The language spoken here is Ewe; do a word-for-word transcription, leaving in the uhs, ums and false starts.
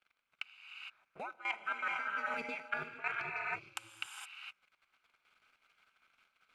Woƒe amadede nye aŋgba.